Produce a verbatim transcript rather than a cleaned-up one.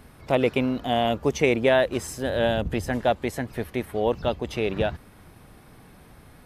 था, लेकिन आ, कुछ एरिया इस प्रीसेंट का प्रीसेंट फिफ्टी फोर का कुछ एरिया